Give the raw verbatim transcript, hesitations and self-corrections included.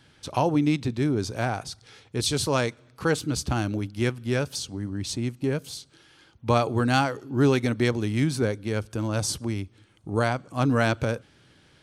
So all we need to do is ask. It's just like Christmas time. We give gifts, we receive gifts, but we're not really going to be able to use that gift unless we wrap, unwrap it,